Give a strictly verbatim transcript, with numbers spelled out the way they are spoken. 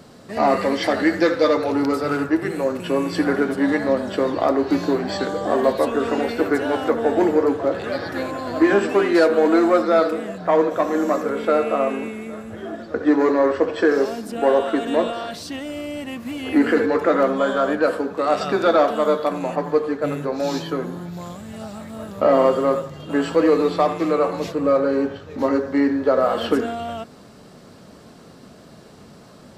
তার শাগরিদদের দ্বারা মৌলভীবাজারের বিভিন্ন অঞ্চল, সিলেটের বিভিন্ন অঞ্চল আলোকিত হয়েছে। আল্লাহ পাকের সমস্ত খেদমতকে কবুল করুক। বিশেষ করে মৌলভীবাজার টাউন কামিল মাদ্রাসা তার জীবনের সবচেয়ে বড় খিদমত, এই খিদমতটা আল্লাহ জারি রাখুক। আজকে যারা আপনারা তার মহব্বত যেখানে জমা হয়েছেন, হযরত বিশেষ করে হযরত সাবতুল্লাহ রহমতুল্লাহ আলাইহির মুহিব্বিন যারা আসেন,